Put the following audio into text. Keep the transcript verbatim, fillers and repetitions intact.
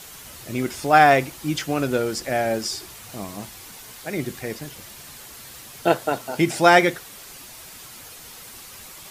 And he would flag each one of those as, oh, I need to pay attention. He'd flag a,